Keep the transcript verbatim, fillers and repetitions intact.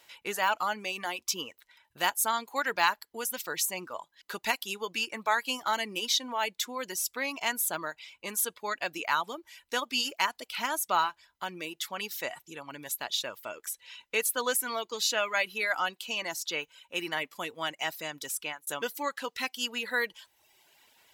is out on May nineteenth. That song, Quarterback, was the first single. Kopecky will be embarking on a nationwide tour this spring and summer in support of the album. They'll be at the Casbah on May twenty-fifth. You don't want to miss that show, folks. It's the Listen Local show right here on K N S J eighty-nine point one F M Descanso. Before Kopecky, we heard